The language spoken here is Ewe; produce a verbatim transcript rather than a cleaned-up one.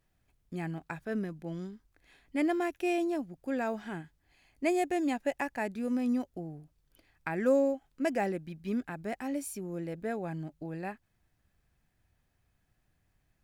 mianɔ aƒeme boŋ. Nenema kee nye ʋukulawo hã. Nenye be miaƒe akaɖiwo menyo o alo megale bibim abe ale si wòle be wòanɔ o la,